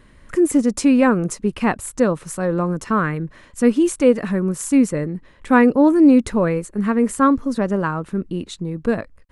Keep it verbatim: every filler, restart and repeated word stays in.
considered too young to be kept still for so long a time, so he stayed at home with Susan, trying all the new toys and having samples read aloud from each new book.